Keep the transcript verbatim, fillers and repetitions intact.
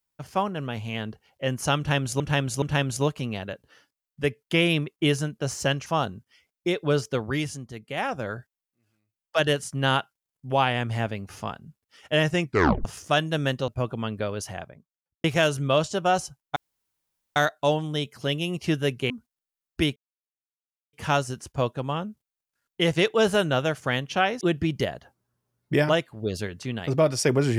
a phone in my hand and sometimes, sometimes, sometimes looking at it. The game isn't the central fun. It was the reason to gather, but it's not why I'm having fun. And I think the fundamental Pokemon Go is having, because most of us are only clinging to the game because it's Pokemon. If it was another franchise, it would be dead. Yeah. Like Wizards Unite. I was about to say Wizards